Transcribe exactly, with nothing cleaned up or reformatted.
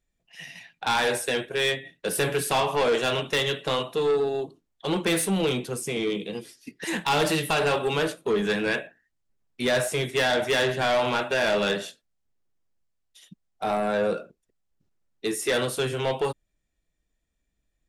Ah, eu sempre, eu sempre só vou, eu já não tenho tanto. Eu não penso muito, assim, antes de fazer algumas coisas, né? E assim, via, viajar é uma delas. Ah, esse ano surgiu uma oportunidade